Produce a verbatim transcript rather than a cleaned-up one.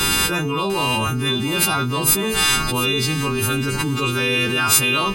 Un globo del diez al doce podéis ir por diferentes puntos de, de acero